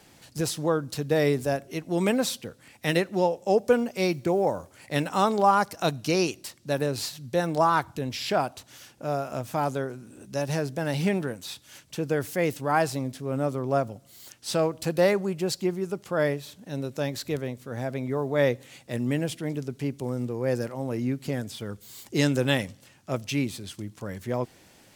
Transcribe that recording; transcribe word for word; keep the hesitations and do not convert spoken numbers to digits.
this word today that it will minister and it will open a door and unlock a gate that has been locked and shut, uh, Father, that has been a hindrance to their faith rising to another level. So today we just give you the praise and the thanksgiving for having your way and ministering to the people in the way that only you can, sir. In the name of Jesus we pray. If y'all